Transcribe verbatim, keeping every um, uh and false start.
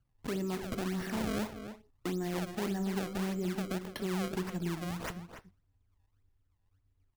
kwenye makutano haya unayokwenda moja kwa moja mpaka kituo hiki cha mabasi.